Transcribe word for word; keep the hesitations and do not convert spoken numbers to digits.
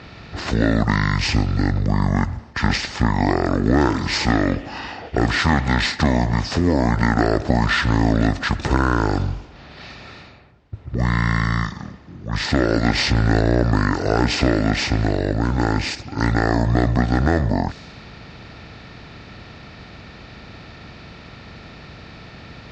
floaties, and then we would just figure out a way. So I've shared this story before. We did Operation Airlift Japan. We we saw the tsunami. I saw the tsunami, and I, and I remember the number.